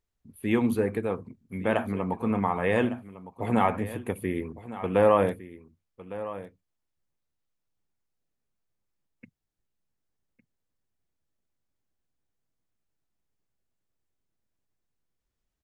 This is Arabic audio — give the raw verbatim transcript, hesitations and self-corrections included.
في يوم زي كده امبارح من لما كنا مع العيال واحنا قاعدين في الكافيه، ولا ايه رايك؟